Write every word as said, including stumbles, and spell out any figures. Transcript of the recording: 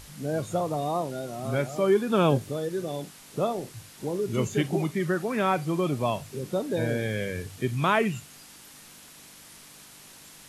Não é só, não, não, não. Não é só ele, não. Não é só ele, não. Então, quando eu fico chegou... muito envergonhado, viu, Lorival? Eu também. É, é mais